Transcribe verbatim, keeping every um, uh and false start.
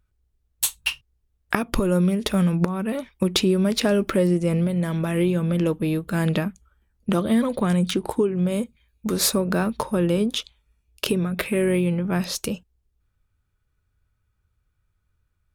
Apollo Milton Obote otiyo macalo president me namba aryo me lobo Uganda dok en okwano i cukul me Busoga College ki Makerere University.